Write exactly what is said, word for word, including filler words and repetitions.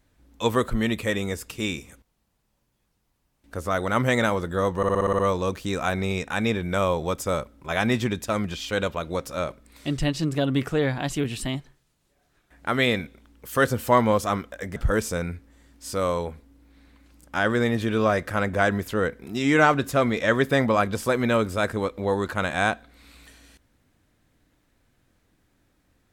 over communicating is key. Cause like when I'm hanging out with a girl, bro, bro, bro, low key, I need I need to know what's up. Like I need you to tell me just straight up like what's up. Intention's got to be clear. I see what you're saying. I mean, first and foremost, I'm a good person, so I really need you to like kind of guide me through it. You don't have to tell me everything, but like just let me know exactly what where we're kind of at.